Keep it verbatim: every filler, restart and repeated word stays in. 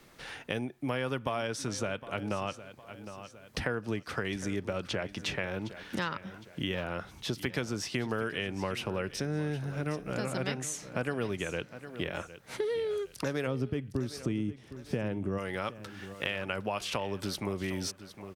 And my other bias is that I'm not, I'm not terribly crazy about Jackie Chan. Yeah. Yeah. Just because his humor in martial arts, eh, I don't, I don't, I don't, I don't really get it. Yeah. I mean, I was a big Bruce Lee fan growing up, and I watched all of his movies.